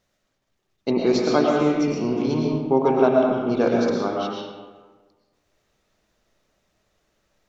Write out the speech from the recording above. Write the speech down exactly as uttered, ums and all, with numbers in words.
In Österreich fehlt sie in Wien, Burgenland und Niederösterreich.